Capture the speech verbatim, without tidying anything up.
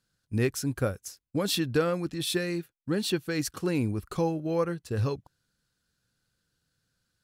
nicks, and cuts. Once you're done with your shave, rinse your face clean with cold water to help